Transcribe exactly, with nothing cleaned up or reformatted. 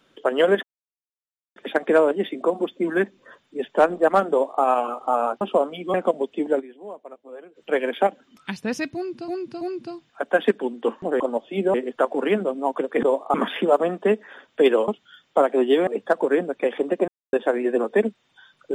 españoles que se han quedado allí sin combustible y están llamando a, a su amigo de combustible a Lisboa para poder regresar. ¿Hasta ese punto? punto, punto? Hasta ese punto. Conocido, está ocurriendo, no creo que lo masivamente, pero para que lo lleven está ocurriendo, que hay gente que no puede salir del hotel.